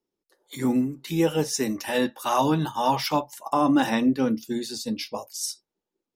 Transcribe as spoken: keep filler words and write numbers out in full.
Jungtiere sind hellbraun, Haarschopf, Arme, Hände und Füße sind schwarz.